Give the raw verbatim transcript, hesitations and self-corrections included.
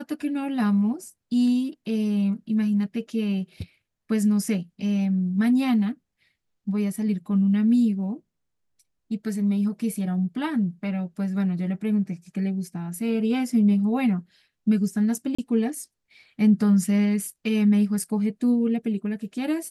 rato que no hablamos y eh, imagínate que, pues no sé, eh, mañana voy a salir con un amigo y pues él me dijo que hiciera un plan, pero pues bueno, yo le pregunté qué, qué le gustaba hacer y eso y me dijo, bueno, me gustan las películas, entonces eh, me dijo, escoge tú la película que quieras